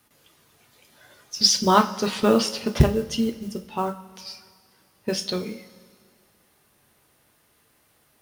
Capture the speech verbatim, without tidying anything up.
This marked the first fatality in the park's history.